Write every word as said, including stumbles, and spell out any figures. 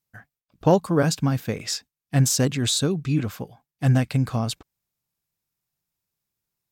Paul caressed my face and said, "You're so beautiful, and that can cause